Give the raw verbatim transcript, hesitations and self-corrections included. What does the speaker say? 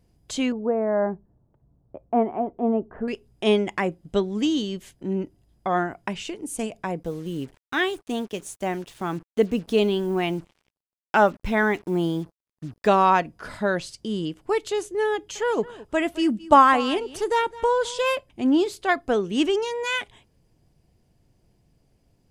to where, and and, and it cre- and I believe, or I shouldn't say I believe, I think it stemmed from the beginning when apparently God cursed Eve, which is not true. But if you buy into that bullshit and you start believing in that,